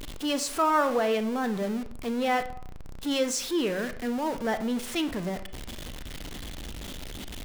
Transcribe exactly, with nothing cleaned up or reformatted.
He is far away in London, and yet he is here and won't let me think of it.